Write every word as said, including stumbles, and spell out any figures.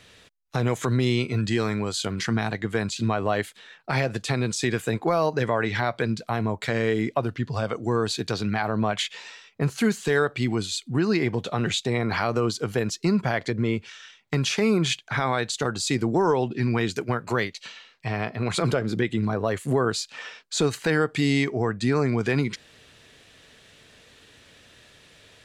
I know for me, in dealing with some traumatic events in my life, I had the tendency to think, well, they've already happened. I'm okay. Other people have it worse. It doesn't matter much. And through therapy, was really able to understand how those events impacted me and changed how I'd started to see the world in ways that weren't great and were sometimes making my life worse. So therapy or dealing with any